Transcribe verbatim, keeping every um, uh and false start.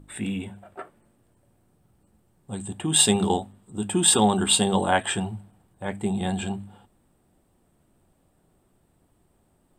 V, like the two single, the two-cylinder single action acting engine,